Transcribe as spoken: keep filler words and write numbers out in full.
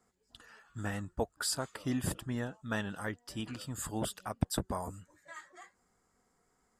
Mein Boxsack hilft mir, meinen alltäglichen Frust abzubauen.